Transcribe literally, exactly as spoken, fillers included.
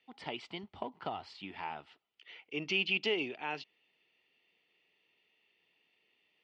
What taste in podcasts you have. Indeed you do, as